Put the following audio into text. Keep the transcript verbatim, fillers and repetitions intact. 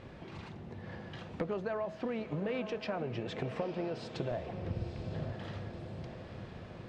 Because there are three major challenges confronting us today.